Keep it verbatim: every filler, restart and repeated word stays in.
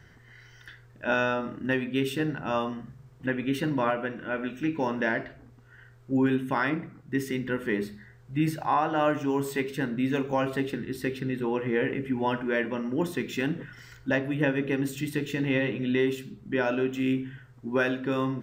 uh, navigation um, navigation bar. When I will click on that, we will find this interface. These all are your section. These are called section. This section is over here. If you want to add one more section, like we have a chemistry section here, English, biology, welcome,